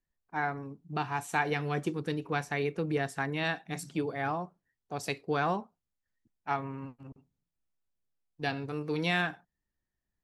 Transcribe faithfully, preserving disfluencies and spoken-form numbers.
um, bahasa yang wajib untuk dikuasai itu biasanya S Q L atau S Q L, um, dan tentunya